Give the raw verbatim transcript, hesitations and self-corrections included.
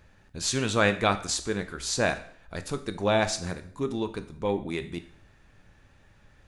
As soon as I had got the spinnaker set, I took the glass and had a good look at the boat we had been.